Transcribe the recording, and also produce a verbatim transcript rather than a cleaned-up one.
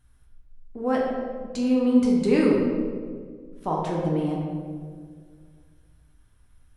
What do you mean to do? Faltered the man.